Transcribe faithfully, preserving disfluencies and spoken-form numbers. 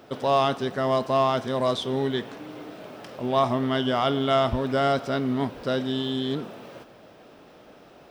طاعتك وطاعة رسولك. اللهم اجعلنا هداة مهتدين.